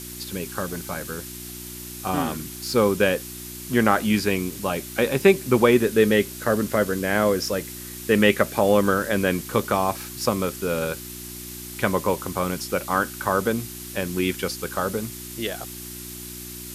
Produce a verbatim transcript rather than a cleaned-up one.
to make carbon fiber, um, hmm. so that you're not using like I, I think the way that they make carbon fiber now is like they make a polymer and then cook off some of the chemical components that aren't carbon and leave just the carbon. Yeah.